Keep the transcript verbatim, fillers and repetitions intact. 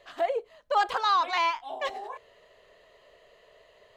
เฮ้ยตัวถลอกแหละ